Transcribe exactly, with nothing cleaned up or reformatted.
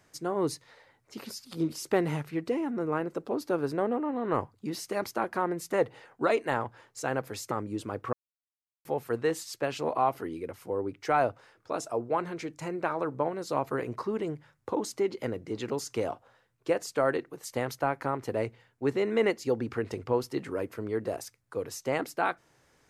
knows you can, you can spend half your day on the line at the post office. No, no, no, no, no. Use Stamps dot com instead. Right now, sign up for Stamp. Use my promo for this special offer. You get a four-week trial, plus a one hundred ten dollars bonus offer, including postage and a digital scale. Get started with Stamps dot com today. Within minutes, you'll be printing postage right from your desk. Go to Stamps dot com